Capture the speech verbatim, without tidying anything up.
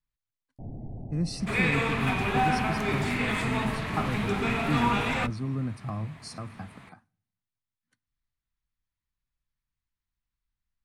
In a situation in the biggest was KwaZulu-Natal, South Africa.